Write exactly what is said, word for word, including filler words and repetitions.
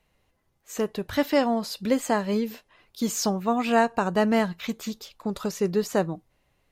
Cette préférence blessa Rive qui s'en vengea par d'amères critiques contre ces deux savants.